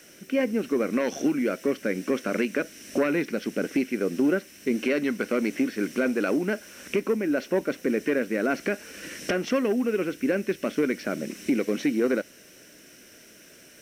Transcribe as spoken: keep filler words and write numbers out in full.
¿Qué años gobernó Julio Acosta en Costa Rica? ¿Cuál es la superficie de Honduras? ¿En qué año empezó a emitirse el Plan de la Una? ¿Qué comen las focas peleteras de Alaska? Tan solo uno de los aspirantes pasó el examen y lo consiguió de la...